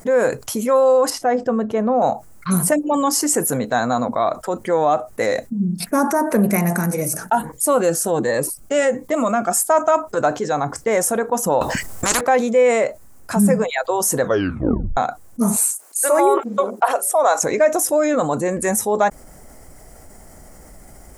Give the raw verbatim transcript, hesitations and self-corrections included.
る起業したい人向けの専門の施設みたいなのが東京あって、うん、スタートアップみたいな感じですか？あ、そうですそうです。で、でもなんかスタートアップだけじゃなくて、それこそメルカリで稼ぐにはどうすればいいのか、うん、あ、そういうの、あ、そうなんですよ。意外とそういうのも全然相談